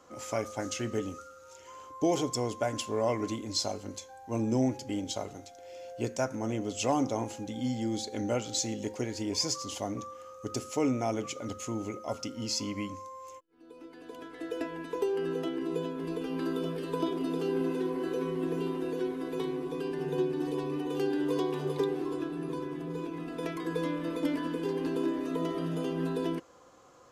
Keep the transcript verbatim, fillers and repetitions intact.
of five point three billion. Both of those banks were already insolvent, were known to be insolvent, yet that money was drawn down from the E U's Emergency Liquidity Assistance Fund with the full knowledge and approval of the E C B.